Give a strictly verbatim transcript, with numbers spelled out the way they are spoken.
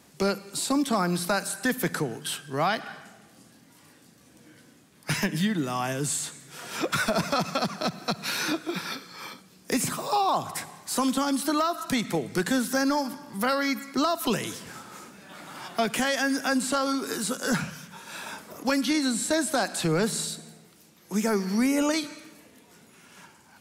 But sometimes that's difficult, right? You liars. It's hard sometimes to love people because they're not very lovely. Okay, and, and so, so when Jesus says that to us, we go, really?